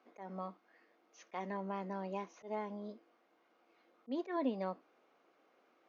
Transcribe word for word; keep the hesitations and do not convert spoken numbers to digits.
方も束の間の安らぎ、緑の